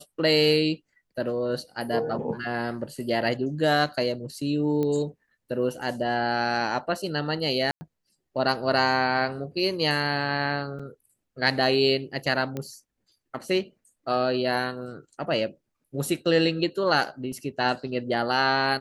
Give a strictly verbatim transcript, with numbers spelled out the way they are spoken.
cosplay, terus ada Oh, bangunan bersejarah juga kayak museum, terus ada apa sih namanya ya, orang-orang mungkin yang ngadain acara mus apa sih, eh, yang apa ya, musik keliling gitulah di sekitar pinggir jalan.